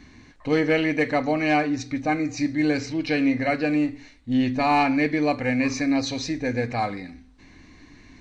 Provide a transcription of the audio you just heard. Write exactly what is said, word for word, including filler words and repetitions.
Тој вели дека во неа испитаници биле случајни граѓани и таа не била пренесена со сите детали.